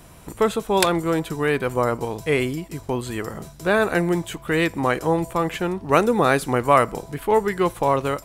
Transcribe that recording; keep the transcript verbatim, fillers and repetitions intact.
First of all, I'm going to create a variable a equals zero. Then I'm going to create my own function, randomize my variable. Before we go further,